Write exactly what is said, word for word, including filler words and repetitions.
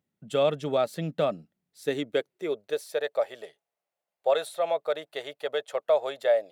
George Washington ସେହି ବ୍ୟକ୍ତି ଉଦ୍ଦେଶ୍ୟରେ କହିଲେ, ପରିଶ୍ରମ କରି କେହି କେବେ ଛୋଟ ହୋଇଯାଏନି ।